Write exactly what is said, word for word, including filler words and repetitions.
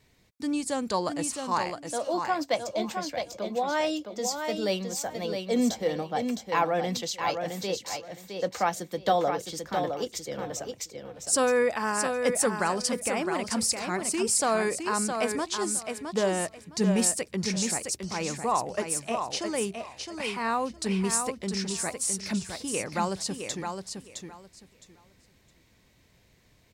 The New Zealand dollar is higher. So it all comes back to interest rates, but why does fiddling with something internal, like our own interest rate, affect the price of the dollar, which is kind of external to something? So it's a relative game when it comes to currency. So as much as the domestic interest rates play a role, it's actually how domestic interest rates compare relative to